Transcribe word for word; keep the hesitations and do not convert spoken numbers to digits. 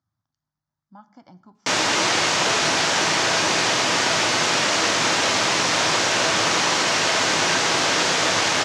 Market and cook food.